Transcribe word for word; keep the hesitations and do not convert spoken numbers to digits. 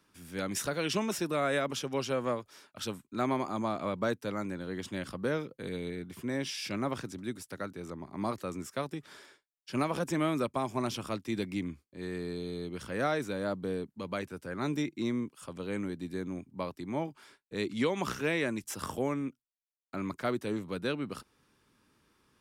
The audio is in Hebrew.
והמשחק הראשון בסדרה היה בשבוע שעבר. עכשיו, למה הבית תאילנדי, אני רגע שנייה אחבר, לפני שנה וחצי, בדיוק הסתכלתי, אז אמרת, אז נזכרתי, שנה וחצי מהיום, זה הפעם האחרונה שאכלתי דגים בחיי, זה היה בבית התאילנדי, עם חברנו, ידידנו, בר תימור, יום אחרי הניצחון על מכבי תל אביב בדרבי,